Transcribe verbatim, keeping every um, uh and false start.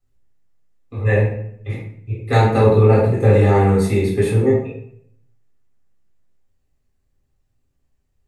Beh, il il cantautorato italiano, sì, specialmente